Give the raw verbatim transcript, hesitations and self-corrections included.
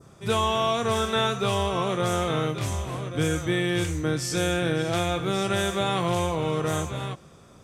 دار و ندارم ببین مثل ابر بهارم.